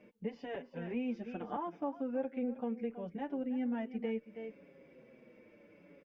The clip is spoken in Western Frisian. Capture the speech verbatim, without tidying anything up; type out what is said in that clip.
Dizze wize fan ôfalferwurking komt lykwols net oerien mei it idee.